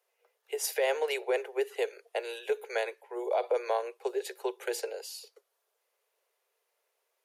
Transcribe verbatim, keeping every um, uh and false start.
His family went with him, and Luqman grew up among political prisoners.